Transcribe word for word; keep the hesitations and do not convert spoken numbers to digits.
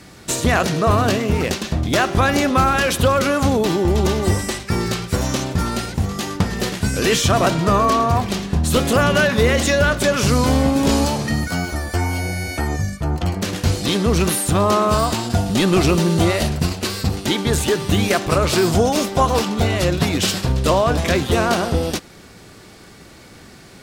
Не одной, я понимаю, что живу лишь об одном, с утра до вечера твержу. Не нужен сон, не нужен мне, и без еды я проживу вполне. Лишь только я